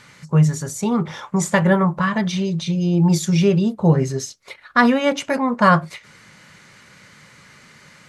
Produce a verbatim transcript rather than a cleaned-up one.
coisas assim, o Instagram não para de de me sugerir coisas. Aí eu ia te perguntar